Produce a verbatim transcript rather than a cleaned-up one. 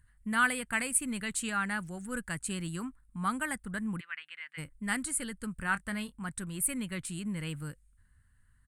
நாளைய கடைசி நிகழ்ச்சியான ஒவ்வொரு கச்சேரியும் மங்களத்துடன் முடிவடைகிறது. நன்றி செலுத்தும் பிரார்த்தனை மற்றும் இசை நிகழ்ச்சியின் நிறைவு.